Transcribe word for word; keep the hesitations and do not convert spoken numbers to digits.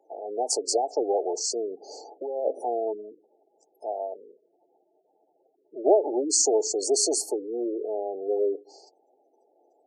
And that's exactly what we're seeing. Well, um, um, what resources, this is for you, and really,